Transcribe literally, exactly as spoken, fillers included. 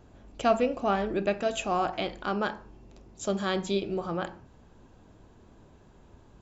Kevin Kwan Rebecca Chua and Ahmad Sonhadji Mohamad